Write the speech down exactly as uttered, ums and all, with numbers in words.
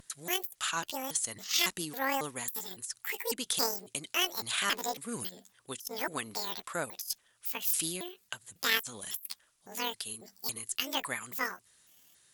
Once populous and happy royal residence quickly became an uninhabited ruin which no one dared approach for fear of the basilisk lurking in its underground vault.